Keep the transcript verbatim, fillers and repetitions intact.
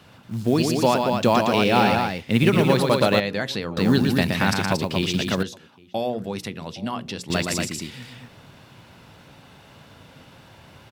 VoiceBot dot A I. And if you don't know VoiceBot dot A I, they're actually a really, really fantastic publication that covers all voice technology, not just legacy.